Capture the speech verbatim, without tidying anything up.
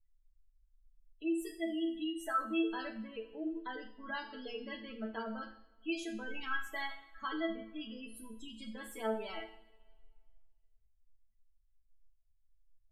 इस तरीक की सऊदी अरब के उम अल कुरा कैलेंडर के मुताबिक किश बरें आस्ते खल दिती गई सूची च दस्या गया है।